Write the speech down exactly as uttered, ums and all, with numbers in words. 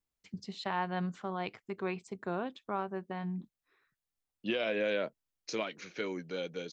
to share them for like the greater good rather than. Yeah, yeah, yeah. To like fulfill the the